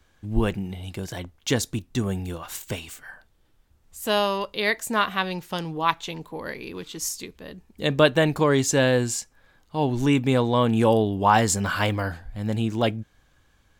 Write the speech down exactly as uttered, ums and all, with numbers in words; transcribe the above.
Wouldn't. And he goes, I'd just be doing you a favor. So Eric's not having fun watching Corey, which is stupid. But then Corey says, oh, leave me alone, you old Weisenheimer. And then he, like,